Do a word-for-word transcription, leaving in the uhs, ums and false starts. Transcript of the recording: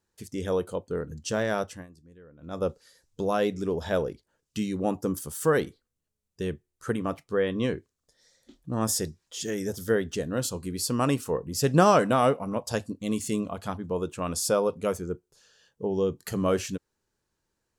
fifty helicopter and a J R transmitter and another Blade little heli. Do you want them for free? They're pretty much brand new. And I said, gee, that's very generous. I'll give you some money for it. He said, no, no, I'm not taking anything. I can't be bothered trying to sell it, go through the all the commotion.